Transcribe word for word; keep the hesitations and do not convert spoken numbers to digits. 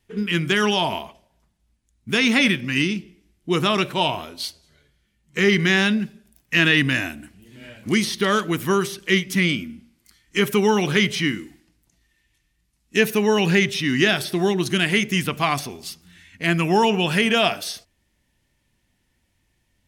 in their law. They hated me without a cause. Amen and amen. Amen. We start with verse eighteen. If the world hates you. If the world hates you. Yes, the world was going to hate these apostles. And the world will hate us.